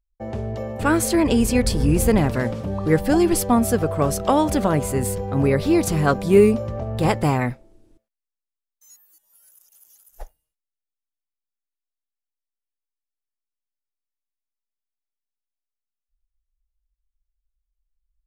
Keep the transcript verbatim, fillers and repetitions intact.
Faster and easier to use than ever, we are fully responsive across all devices, and we are here to help you get there.